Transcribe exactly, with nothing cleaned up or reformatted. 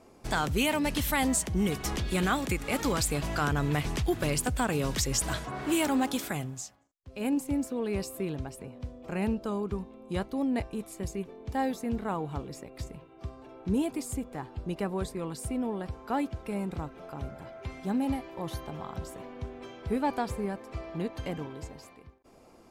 Taa Vierumäki Friends nyt ja nautit etuasiakkaanamme upeista tarjouksista. Vierumäki Friends. Ensin sulje silmäsi, rentoudu ja tunne itsesi täysin rauhalliseksi. Mieti sitä, mikä voisi olla sinulle kaikkein rakkainta ja mene ostamaan se. Hyvät asiat nyt edullisesti.